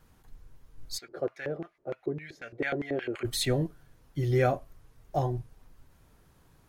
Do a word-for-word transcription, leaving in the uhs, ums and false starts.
Ce cratère a connu sa dernière éruption il y a ans.